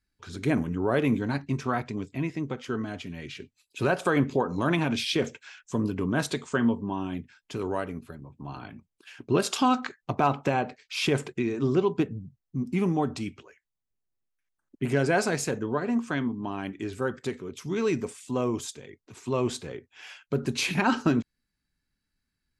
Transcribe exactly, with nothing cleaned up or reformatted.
Because again, when you're writing, you're not interacting with anything but your imagination. So that's very important, learning how to shift from the domestic frame of mind to the writing frame of mind. But let's talk about that shift a little bit, even more deeply. Because as I said, the writing frame of mind is very particular. It's really the flow state, the flow state. But the challenge